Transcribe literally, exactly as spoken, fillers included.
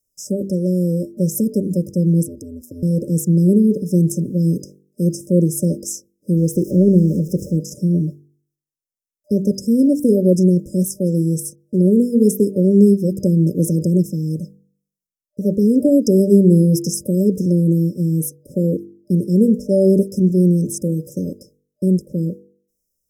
Short delay, the second victim was identified as Maynard Vincent White, age forty-six, who was the owner of the torched home. At the time of the original press release, Lorna was the only victim that was identified. The Bangor Daily News described Lorna as, quote, an unemployed convenience store clerk, end quote.